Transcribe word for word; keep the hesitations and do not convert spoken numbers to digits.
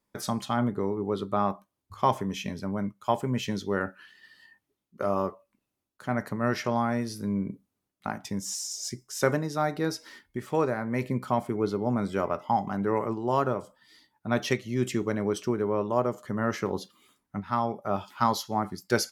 some time ago, it was about coffee machines. And when coffee machines were uh, kind of commercialized in nineteen seventies, I guess, before that, making coffee was a woman's job at home. And there were a lot of, and I checked YouTube when it was true, there were a lot of commercials on how a housewife is desperate